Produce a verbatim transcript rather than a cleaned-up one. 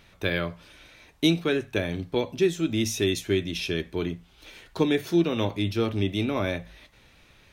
Matteo. In quel tempo Gesù disse ai suoi discepoli: come furono i giorni di Noè,